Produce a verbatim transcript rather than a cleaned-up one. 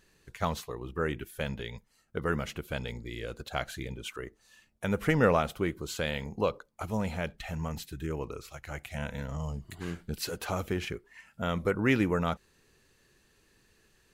the councillor was very defending, very much defending the uh, the taxi industry. And the premier last week was saying, look, I've only had ten months to deal with this. Like, I can't, you know, mm-hmm. it's a tough issue. Um, but really, we're not